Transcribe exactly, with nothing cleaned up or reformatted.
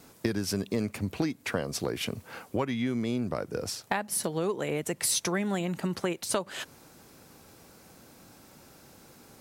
it is an incomplete translation. What do you mean by this? Absolutely. It's extremely incomplete. So